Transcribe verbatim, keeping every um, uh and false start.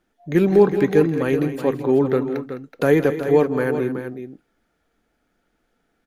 Gilmore began mining for gold and died a poor man in